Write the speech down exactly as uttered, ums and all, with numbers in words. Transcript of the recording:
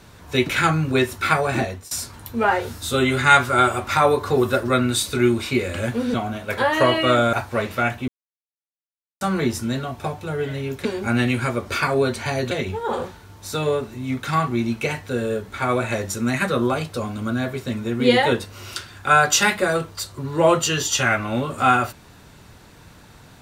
they come with power heads. Right. So you have a, a power cord that runs through here mm-hmm. on it, like a proper uh, upright vacuum. For some reason they're not popular in the U K. Mm. And then you have a powered head. Oh. So you can't really get the power heads, and they had a light on them and everything. They're really yeah. good. Uh, check out Roger's channel. Uh,